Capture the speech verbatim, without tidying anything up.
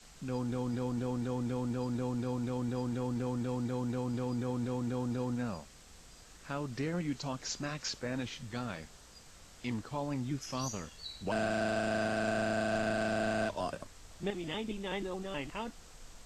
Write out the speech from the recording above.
No no no no no no no no no no no no no no no no no no no no no no. How dare you talk smack, Spanish guy? I'm calling you father. Maybe ninety-nine oh nine. How